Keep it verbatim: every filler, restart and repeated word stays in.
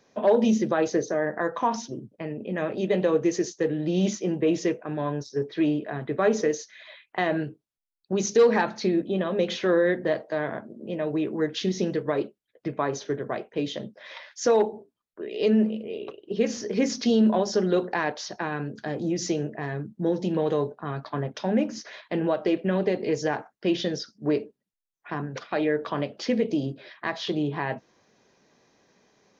all these devices are, are costly. And, you know, even though this is the least invasive amongst the three uh, devices, um, we still have to, you know, make sure that, uh, you know, we, we're choosing the right device for the right patient. So in his, his team also looked at um, uh, using um, multimodal uh, connectomics. And what they've noted is that patients with um, higher connectivity actually had